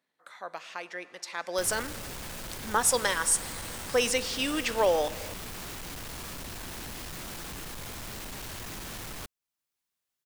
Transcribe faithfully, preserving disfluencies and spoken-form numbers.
Carbohydrate metabolism. Muscle mass plays a huge role